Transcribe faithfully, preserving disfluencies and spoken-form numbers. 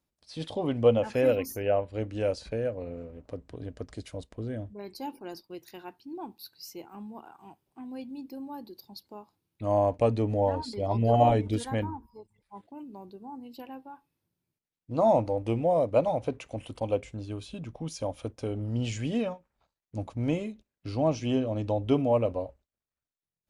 Si je trouve une bonne Après, affaire et qu'il y a un vrai billet à se faire, il n'y a pas de, po- y a pas de question à se poser, hein. bah déjà, il faut la trouver très rapidement, parce que c'est un mois, un, un mois et demi, deux mois de transport. Non, pas deux Là, mois, on c'est est un dans deux mois, mois et on est deux déjà là, semaines. en fait. Tu te rends compte, dans deux mois, on est déjà là-bas. Non, dans deux mois, bah non, en fait, tu comptes le temps de la Tunisie aussi, du coup, c'est en fait euh, mi-juillet, hein. Donc mai, juin, juillet, on est dans deux mois là-bas.